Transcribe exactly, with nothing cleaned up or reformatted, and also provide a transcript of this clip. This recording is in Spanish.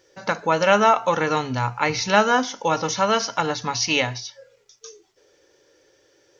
planta cuadrada o redonda, aisladas o adosadas a las masías.